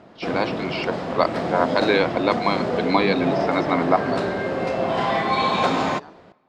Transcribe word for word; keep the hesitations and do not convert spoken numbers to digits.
تشيلهاش تنشفها، لا خلي خليها بميه بالميه اللي لسه نازله من اللحمه.